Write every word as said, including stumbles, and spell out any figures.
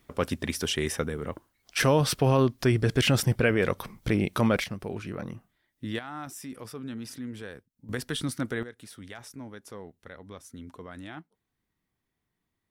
platiť tristošesťdesiat eur. Čo z pohľadu tých bezpečnostných previerok pri komerčnom používaní? Ja si osobne myslím, že bezpečnostné previerky sú jasnou vecou pre oblasť snímkovania.